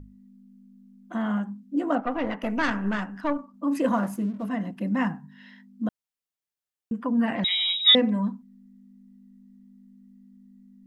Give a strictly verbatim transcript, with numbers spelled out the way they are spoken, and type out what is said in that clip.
Ờ, nhưng mà có phải là cái mảng mảng không không chị hỏi xíu, có phải là cái mảng m công nghệ thêm, đúng không?